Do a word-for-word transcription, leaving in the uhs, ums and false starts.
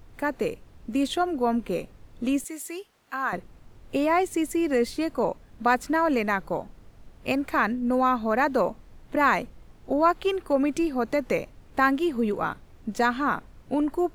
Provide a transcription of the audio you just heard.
ᱠᱟᱛᱮ ᱫᱤᱥᱚᱢ ᱜᱚᱢᱠᱮ, ᱞᱤᱥᱤᱥᱤ ᱟᱨ ᱮ ᱟᱭ ᱥᱤ ᱥᱤ ᱨᱟᱹᱥᱤᱭᱟᱹ ᱠᱚ ᱵᱟᱪᱷᱱᱟᱣ ᱞᱮᱱᱟ ᱠᱚ᱾ ᱮᱱᱠᱷᱟᱱ ᱱᱚᱣᱟ ᱦᱚᱨᱟ ᱫᱚ ᱯᱨᱟᱭ ᱳᱣᱟᱠᱤᱱ ᱠᱚᱢᱤᱴᱤ ᱦᱚᱛᱮᱛᱮ ᱛᱟᱸᱜᱤ ᱦᱩᱭᱩᱜᱼᱟ, ᱡᱟᱦᱟᱸ ᱩᱱᱠᱩ